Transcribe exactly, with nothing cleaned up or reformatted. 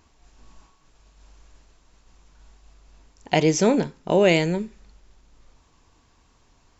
аризона оуэна